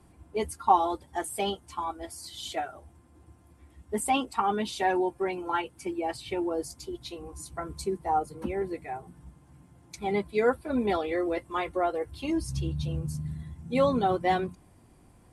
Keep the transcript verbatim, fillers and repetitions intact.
It's called A Saint Thomas Show. The Saint Thomas Show will bring light to Yeshua's teachings from two thousand years ago. And if you're familiar with my brother Q's teachings, you'll know them